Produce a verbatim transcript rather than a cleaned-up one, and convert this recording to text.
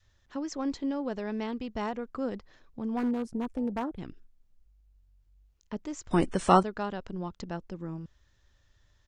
How is one to know whether a man be bad or good when one knows nothing about him?" At this point the father got up and walked about the room.